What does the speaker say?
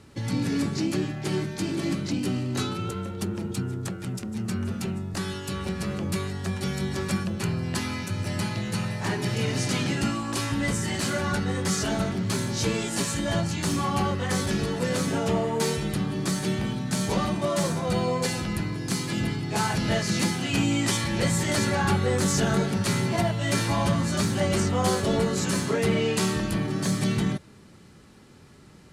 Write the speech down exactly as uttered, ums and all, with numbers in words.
Heaven holds a place for those who pray.